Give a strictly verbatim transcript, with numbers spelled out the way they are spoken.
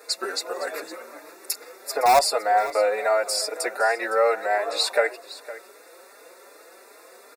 experience been like for you? It's been awesome, man, but, you know, it's it's a grindy road, man. Just gotta